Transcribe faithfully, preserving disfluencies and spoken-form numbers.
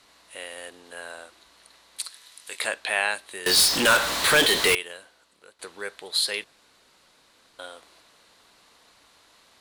and uh, the cut path is not printed data, but the R I P will say uh,